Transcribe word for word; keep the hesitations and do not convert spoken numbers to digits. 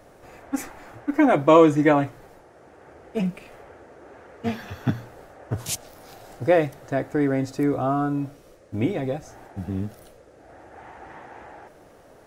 What's, what kind of bow is he got? Like ink. ink. Okay, attack three, range two on me, I guess. Mm-hmm.